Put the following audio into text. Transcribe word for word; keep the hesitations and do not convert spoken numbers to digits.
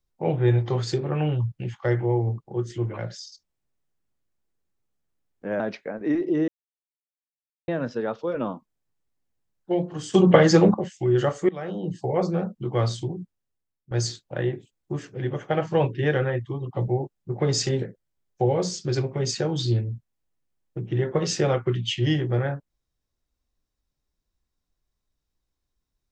Vamos ver, né? Torcer para não, não ficar igual outros lugares. É, verdade, cara. E, e você já foi ou não? Bom, pro sul do país eu nunca fui. Eu já fui lá em Foz, né? Do Iguaçu, mas aí fui ali para ficar na fronteira, né? E tudo, acabou. Eu conheci Foz, mas eu não conhecia a usina. Eu queria conhecer lá Curitiba, né?